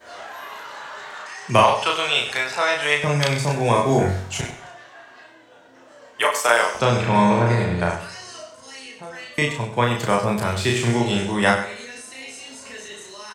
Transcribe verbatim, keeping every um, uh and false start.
마오쩌둥이 이끈 사회주의 혁명이 성공하고 중... 역사에 없던 경험을 하게 됩니다. 현대주의 정권이 들어선 당시 중국 인구 약